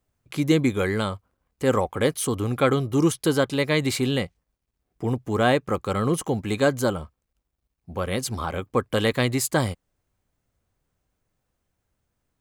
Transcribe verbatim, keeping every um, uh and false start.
कितें बिगडलां तें रोखडेंच सोदून काडून दुरुस्त जातलें काय दिशिल्लें, पूण पुराय प्रकरणूच कोम्प्लिगाद जालां. बरेंच म्हारग पडटलें काय दिसता हें.